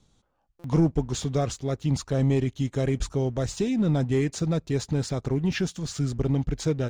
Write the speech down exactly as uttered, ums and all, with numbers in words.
Группа государств Латинской Америки и Карибского бассейна надеется на тесное сотрудничество с избранным председателем.